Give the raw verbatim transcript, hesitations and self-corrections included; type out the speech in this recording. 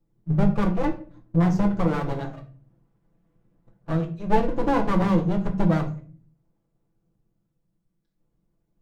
Book करके वहां set करवा देना है। और इवेंट पता होगा भाई एक हफ्ते बाद